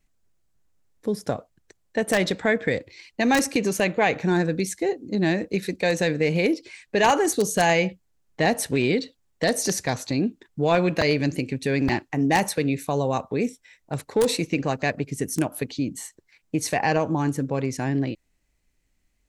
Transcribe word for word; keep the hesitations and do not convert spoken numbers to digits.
Full stop. That's age appropriate. Now, most kids will say, great, can I have a biscuit? You know, if it goes over their head. But others will say, that's weird. That's disgusting. Why would they even think of doing that? And that's when you follow up with, of course you think like that because it's not for kids. It's for adult minds and bodies only.